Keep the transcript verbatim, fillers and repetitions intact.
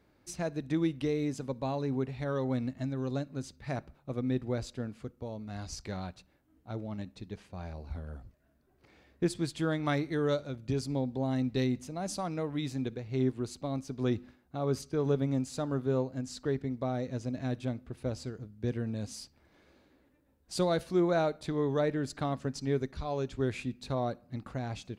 Had the dewy gaze of a Bollywood heroine and the relentless pep of a Midwestern football mascot. I wanted to defile her. This was during my era of dismal blind dates, and I saw no reason to behave responsibly. I was still living in Somerville and scraping by as an adjunct professor of bitterness. So I flew out to a writers' conference near the college where she taught and crashed at